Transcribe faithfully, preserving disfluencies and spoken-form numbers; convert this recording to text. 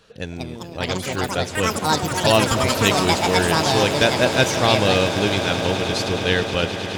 And, and like, I'm sure that's what a lot of people's takeaways were. So, like, that, that, that trauma of living that moment is still there, but